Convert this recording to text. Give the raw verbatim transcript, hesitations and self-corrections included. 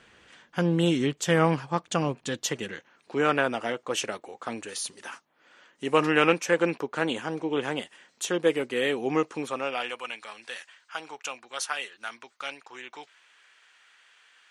한미 일체형 확장 억제 체계를 구현해 나갈 것이라고 강조했습니다. 이번 훈련은 최근 북한이 한국을 향해 칠백여 개의 오물풍선을 날려보낸 가운데 한국 정부가 사 일 남북 간 구일구